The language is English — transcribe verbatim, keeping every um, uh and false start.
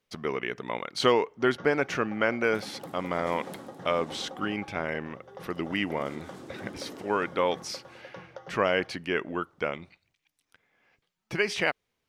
ability at the moment. So there's been a tremendous amount of screen time for the Wii one as four adults try to get work done. Today's chapter